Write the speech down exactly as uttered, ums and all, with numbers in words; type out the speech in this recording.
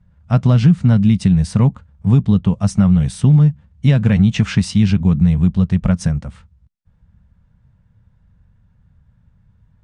отложив на длительный срок выплату основной суммы и ограничившись ежегодной выплатой процентов.